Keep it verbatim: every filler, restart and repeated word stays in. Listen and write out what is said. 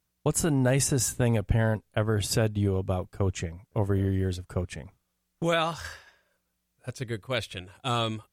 What's the nicest thing a parent ever said to you about coaching over your years of coaching? Well, that's a good question. Um,